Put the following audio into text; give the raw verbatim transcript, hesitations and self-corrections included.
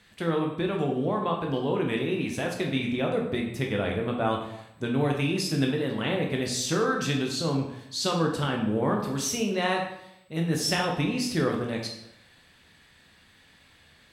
After a bit of a warm-up in the low to mid-eighties, that's going to be the other big-ticket item about the Northeast and the Mid-Atlantic, and a surge into some summertime warmth. We're seeing that in the Southeast here over the next